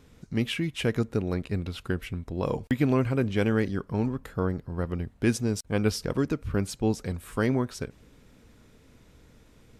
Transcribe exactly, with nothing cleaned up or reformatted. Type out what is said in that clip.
make sure you check out the link in the description below. You can learn how to generate your own recurring revenue business and discover the principles and frameworks that